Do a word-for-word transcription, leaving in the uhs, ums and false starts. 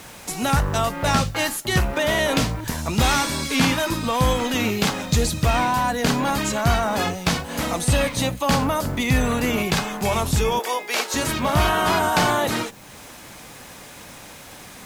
It's not about escaping. I'm not even lonely, just biding my time. I'm searching for my beauty, one I'm sure will be just mine.